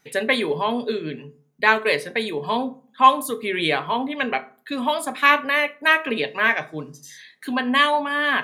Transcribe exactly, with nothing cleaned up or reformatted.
ฉันไปอยู่ห้องอื่นดาวเกรดฉันไปอยู่ห้องห้อง superior ห้องที่มันแบบคือห้องสภาพน่าน่าเกลียดมากอะคุณคือมันเน่ามาก